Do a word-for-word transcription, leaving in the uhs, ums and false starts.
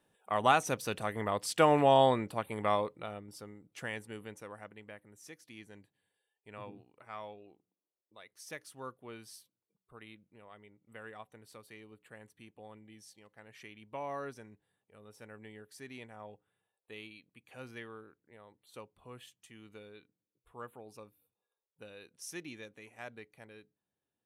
our last episode talking about Stonewall and talking about um, some trans movements that were happening back in the sixties, and you know mm-hmm. how like sex work was pretty, you know, I mean, very often associated with trans people in these, you know, kind of shady bars and, you know, the center of New York City, and how they, because they were, you know, so pushed to the peripherals of the city that they had to kind of